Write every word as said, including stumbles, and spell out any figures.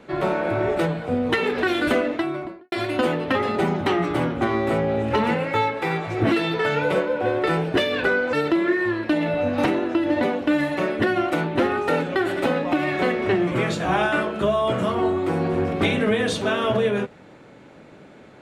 Yes, I'm going home. Be the rest of my way.